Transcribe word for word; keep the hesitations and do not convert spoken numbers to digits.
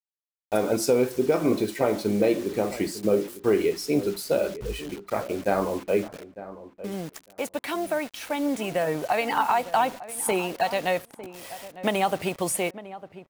Um, and so if the government is trying to make the country smoke-free, it seems absurd that they should be cracking down on vaping. Mm. It's become very trendy, though. I mean, I, I, I see, I don't know if many other people see it